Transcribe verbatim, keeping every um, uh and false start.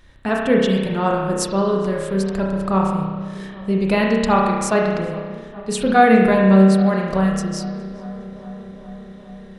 After Jake and Otto had swallowed their first cup of coffee, they began to talk excitedly, disregarding grandmother's warning glances.